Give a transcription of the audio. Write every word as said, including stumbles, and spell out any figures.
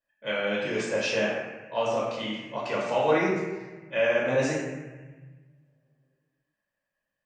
győztese az, aki aki a favorit, mert ez egy